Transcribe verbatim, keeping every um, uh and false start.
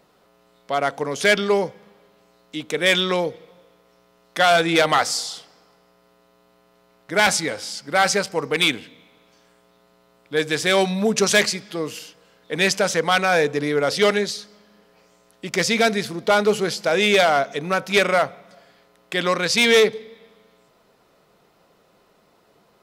para conocerlo y quererlo cada día más. Gracias, gracias por venir. Les deseo muchos éxitos en esta semana de deliberaciones y que sigan disfrutando su estadía en una tierra que los recibe